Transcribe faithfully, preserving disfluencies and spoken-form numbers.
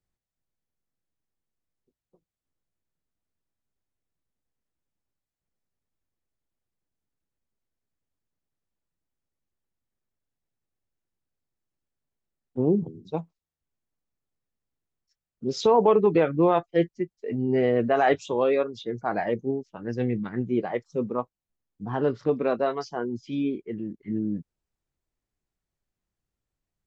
مم، صح. بس هو برضه بياخدوها في حتة إن ده لعيب صغير مش هينفع لعيبه، فلازم يبقى عندي لعيب خبرة. هل الخبرة ده مثلا في ال... ال...